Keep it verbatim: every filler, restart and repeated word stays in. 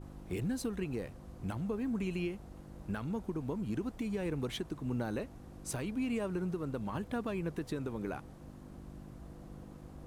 என்ன சொல்றீங்க? நம்பவே முடியலையே. நம்ம குடும்பம் இருபத்தி ஐயாயிரம் வருஷத்துக்கு முன்னால சைபீரியாவிலிருந்து வந்த மால்டா பாய் இனத்தை சேர்ந்தவங்களா?